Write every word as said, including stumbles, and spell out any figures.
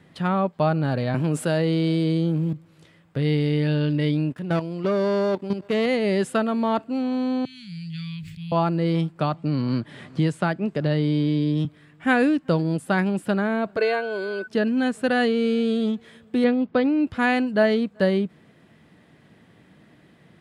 ชาวปอนเรียงใสเปลนิ่งขนมโลกเกสนมัดปอนนี่กอดเจียสังกระไดหายตรงสังสนาเปรียงจันทร์ใสเปียงเป็นแผ่นใดไต